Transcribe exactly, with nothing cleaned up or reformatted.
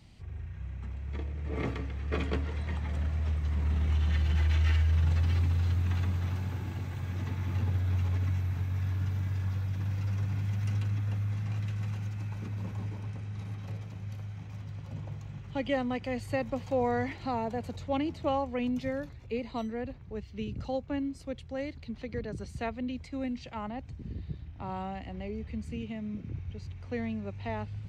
Again, like I said before, uh, that's a twenty twelve Ranger eight hundred with the Kolpin switchblade configured as a seventy-two inch on it. Uh, and there you can see him just clearing the path